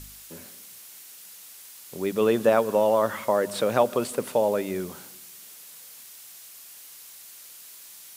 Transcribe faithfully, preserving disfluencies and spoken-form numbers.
We believe that with all our hearts, so help us to follow you.